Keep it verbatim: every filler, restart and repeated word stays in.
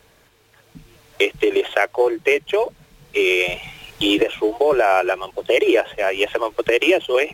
este, le sacó el techo eh, y derrumbó la, la mampostería, o sea, y esa mampostería eso es